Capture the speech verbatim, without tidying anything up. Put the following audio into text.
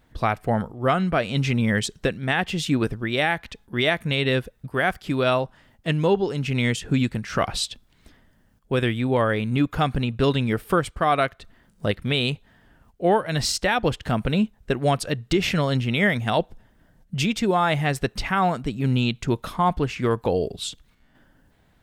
platform run by engineers that matches you with React, React Native, GraphQL, and mobile engineers who you can trust. Whether you are a new company building your first product, like me, or an established company that wants additional engineering help, G two I has the talent that you need to accomplish your goals.